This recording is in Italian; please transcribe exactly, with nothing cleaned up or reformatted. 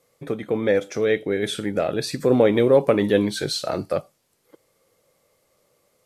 di commercio equo e solidale si formò in Europa negli anni sessanta.